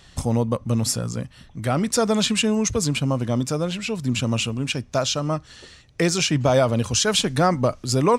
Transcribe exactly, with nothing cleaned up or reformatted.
האחרונות בנושא הזה. גם מצד אנשים שמאושפזים שם, וגם מצד אנשים שעובדים שם, שאומרים שהייתה שם איזושהי בעיה, ואני חושב שגם, זה לא